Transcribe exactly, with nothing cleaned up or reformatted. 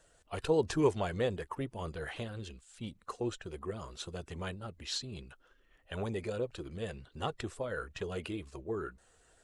I told two of my men to creep on their hands and feet close to the ground so that they might not be seen, and when they got up to the men, not to fire till I gave the word.